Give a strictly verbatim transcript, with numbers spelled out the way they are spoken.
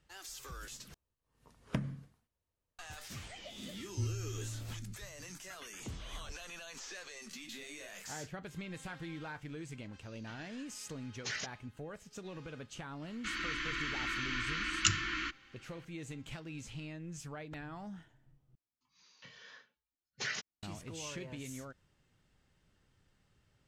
Laughs first. Laugh, you lose with Ben and Kelly on ninety-nine point seven D J X. All right, Trumpets mean it's time for you laugh, you lose again with Kelly and I. Sling jokes back and forth. It's a little bit of a challenge. First person who laughs loses. The trophy is in Kelly's hands right now. No, it should be in your.